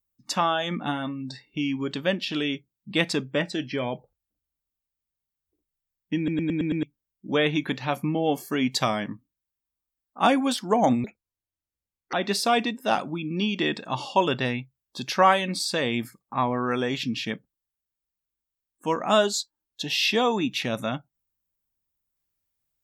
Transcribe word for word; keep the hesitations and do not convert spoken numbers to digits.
time and he would eventually get a better job in the, where he could have more free time. I was wrong. I decided that we needed a holiday to try and save our relationship. For us to show each other